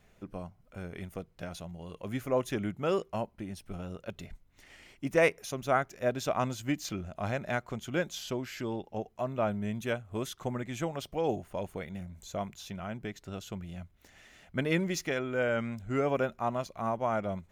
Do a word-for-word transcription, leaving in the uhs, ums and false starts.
hjælper øh, inden for deres område. Og vi får lov til at lytte med og blive inspireret af det. I dag, som sagt, er det så Anders Witzel, og han er konsulent, social og online manager hos Kommunikation og Sprog fagforeningen, samt sin egen vækst, der hedder Somea. Men inden vi skal øh, høre, hvordan Anders arbejder,